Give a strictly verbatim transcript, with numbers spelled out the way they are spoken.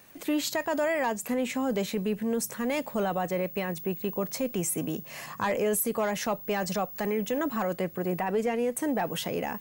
ত্রিশ টাকা দরে রাজধানী সহ দেশের বিভিন্ন স্থানে খোলা বাজারে পেঁয়াজ বিক্রি করছে টিসিবি। আর এলসি করা সব পেঁয়াজ রপ্তানির জন্য ভারতের প্রতি দাবি জানিয়েছেন ব্যবসায়ীরা।